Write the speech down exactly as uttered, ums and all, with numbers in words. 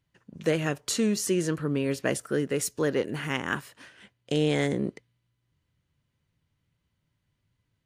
they have two season premieres, basically. They split it in half. And